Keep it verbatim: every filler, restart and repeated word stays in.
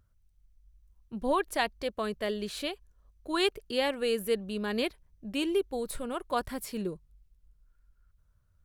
ভোর চারটে পঁয়তাল্লিশে কুয়েত এয়ারওয়েজের বিমানের দিল্লি পৌঁছনোর কথা ছিল